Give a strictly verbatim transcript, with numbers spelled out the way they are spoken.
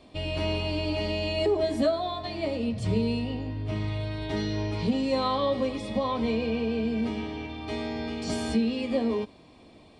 He was only eighteen. He always wanted to see the